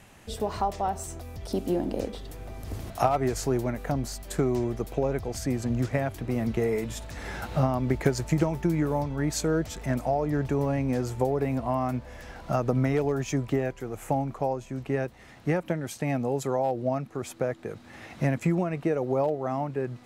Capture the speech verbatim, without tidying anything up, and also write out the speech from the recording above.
which will help us keep you engaged. Obviously, when it comes to the political season, you have to be engaged um, because if you don't do your own research and all you're doing is voting on uh, the mailers you get or the phone calls you get, you have to understand those are all one perspective. And if you want to get a well-rounded